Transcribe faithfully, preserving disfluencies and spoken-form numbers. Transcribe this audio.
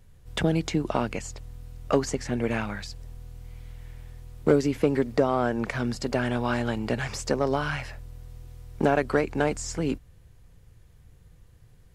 twenty-second of August, oh six hundred hours. Rosy-fingered dawn comes to Dino Island, and I'm still alive. Not a great night's sleep.